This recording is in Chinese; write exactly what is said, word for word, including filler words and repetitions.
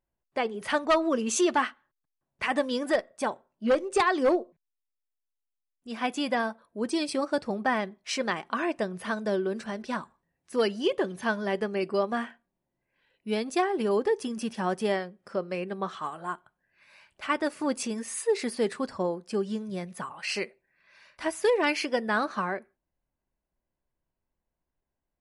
带你参观物理系吧，他的名字叫袁家流。你还记得吴建雄和同伴是买二等舱的轮船票，坐一等舱来的美国吗？袁家流的经济条件可没那么好了，他的父亲四十岁出头就英年早逝。他虽然是个男孩，